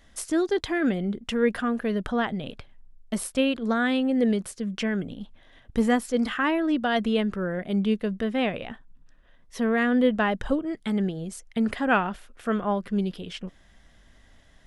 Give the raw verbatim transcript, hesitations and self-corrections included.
Still determined to reconquer the Palatinate, a state lying in the midst of Germany, possessed entirely by the Emperor and Duke of Bavaria, surrounded by potent enemies and cut off from all communication.